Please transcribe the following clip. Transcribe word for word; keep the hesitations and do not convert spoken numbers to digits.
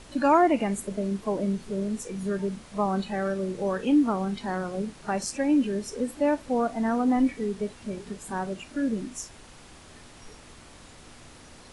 To guard against the baneful influence exerted voluntarily or involuntarily by strangers is therefore an elementary dictate of savage prudence.